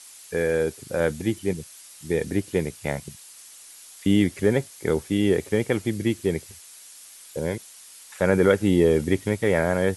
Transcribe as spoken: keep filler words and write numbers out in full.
آه، تبقى بري كلينيك. بري كلينيك يعني في كلينيك وفي كلينيكال وفي بري كلينيكال. تمام. فانا دلوقتي بري كلينيكال، يعني انا